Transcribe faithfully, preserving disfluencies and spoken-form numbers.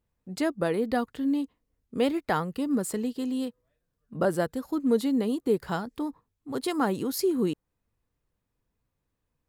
جب بڑے ڈاکٹر نے میرے ٹانگ کے مسئلے کے لیے بذات خود مجھے نہیں دیکھا تو مجھے مایوسی ہوئی۔